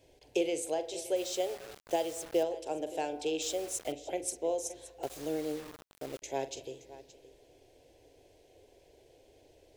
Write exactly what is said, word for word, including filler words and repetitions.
It is legislation that is built on the foundations and principles of learning from a tragedy.